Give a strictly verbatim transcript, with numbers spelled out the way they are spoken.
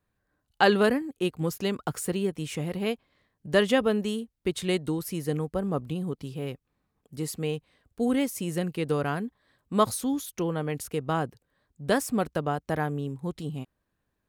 الورن ایک مسلم اکثریتی شہر ہے درجہ بندی پچھلے دو سیزنوں پر مبنی ہوتی ہے، جس میں پورے سیزن کے دوران مخصوص ٹورنامنٹس کے بعد دس مرتبہ ترامیم ہوتی ہیں۔